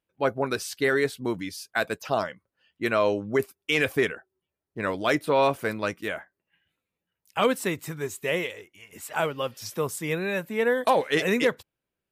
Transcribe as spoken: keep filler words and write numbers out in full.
like one of the scariest movies at the time, you know, within a theater, you know, lights off and like, yeah. I would say to this day, it's, I would love to still see it in a theater. Oh, it, I think it, they're